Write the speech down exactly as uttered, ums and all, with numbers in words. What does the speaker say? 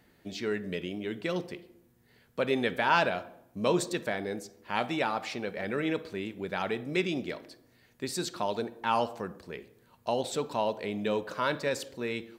means you're admitting you're guilty. But in Nevada, most defendants have the option of entering a plea without admitting guilt. This is called an Alford plea, also called a no contest plea